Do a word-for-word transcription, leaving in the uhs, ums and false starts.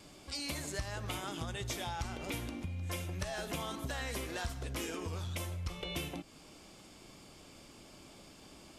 Easy, my honey child, there's one thing left to do.